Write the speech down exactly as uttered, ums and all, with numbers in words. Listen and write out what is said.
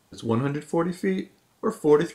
It's one hundred forty feet or forty-three